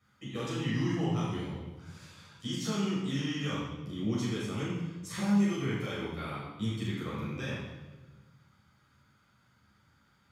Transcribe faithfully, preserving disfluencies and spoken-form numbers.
여전히 유효하고요. 이천일 년 이 오 집에서는 사랑해도 될까요가 인기를 끌었는데